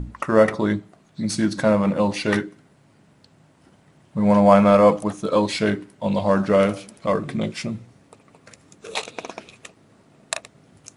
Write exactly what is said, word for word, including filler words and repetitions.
correctly. You can see it's kind of an L shape. We want to line that up with the L shape on the hard drive powered connection.